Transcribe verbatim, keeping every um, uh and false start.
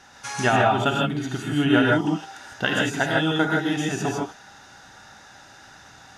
Ja, ja, ich hatte irgendwie das Gefühl, ja gut, da ist jetzt kein Yoga gewesen, ist auch